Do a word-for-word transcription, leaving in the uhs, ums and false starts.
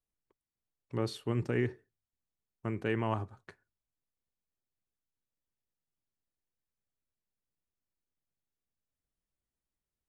بس وانت ايه؟ وانت ايه مواهبك؟